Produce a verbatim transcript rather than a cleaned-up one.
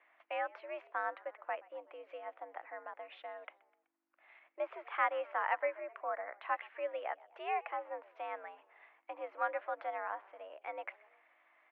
failed to respond with quite the enthusiasm that her mother showed. Missus Hattie saw every reporter talk freely of dear Cousin Stanley and his wonderful generosity, and ex